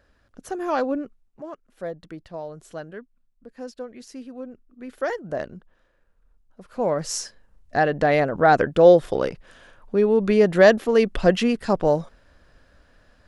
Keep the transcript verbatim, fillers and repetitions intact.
But somehow I wouldn't want Fred to be tall and slender, because don't you see he wouldn't be Fred then? Of course, added Diana rather dolefully, we will be a dreadfully pudgy couple.